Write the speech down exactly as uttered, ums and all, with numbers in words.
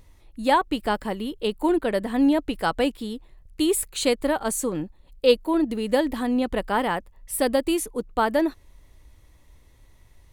या पिकाखाली एकूण कडधान्य पिकापैकी तीस क्षेत्र असून एकूण द्विदल धान्य प्रकारात सदतीस उत्पादन